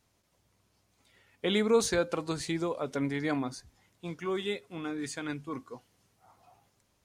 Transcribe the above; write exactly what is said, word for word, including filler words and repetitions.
El libro se ha traducido a treinta idiomas, incluye una edición en turco.